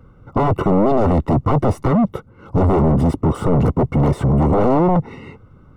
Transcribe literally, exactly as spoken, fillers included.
entre une minorité protestante, environ dix pour cent de la population du royaume,